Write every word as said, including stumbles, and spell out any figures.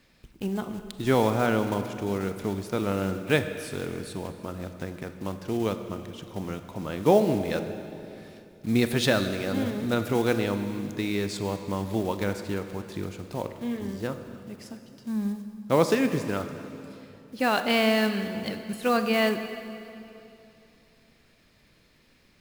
innan. Ja, här om man förstår frågeställaren rätt så är det väl så att man helt enkelt man tror att man kanske kommer att komma igång med, med försäljningen. Mm. Men frågan är om det är så att man vågar skriva på ett treårsavtal. Mm. Ja, exakt. Mm. Ja, vad säger du, Kristina? Ja, eh, fråga...